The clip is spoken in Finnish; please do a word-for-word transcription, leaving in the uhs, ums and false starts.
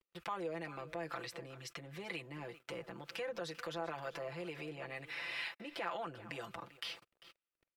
paljon enemmän paikallisten ihmisten verinäytteitä, mutta kertoisitko sairaanhoitaja Heli Viljanen, mikä on biopankki?